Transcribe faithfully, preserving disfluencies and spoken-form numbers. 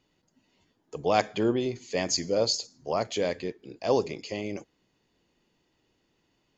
The black derby, fancy vest, black jacket, and elegant cane